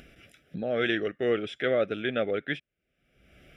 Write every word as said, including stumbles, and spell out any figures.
Maaülikool pöördus kevadel linna poole küsimusega,